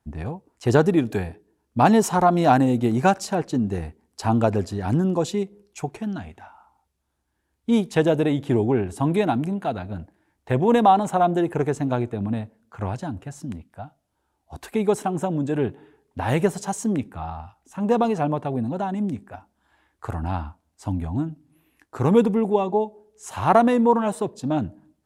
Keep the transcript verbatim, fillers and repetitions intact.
인데요. 제자들이 이르되 만일 사람이 아내에게 이같이 할진대 장가들지 않는 것이 좋겠나이다. 이 제자들의 이 기록을 성경에 남긴 까닭은 대부분의 많은 사람들이 그렇게 생각하기 때문에 그러하지 않겠습니까? 어떻게 이것을 항상 문제를 나에게서 찾습니까? 상대방이 잘못하고 있는 것 아닙니까? 그러나 성경은 그럼에도 불구하고 사람의 음모는 할 수 없지만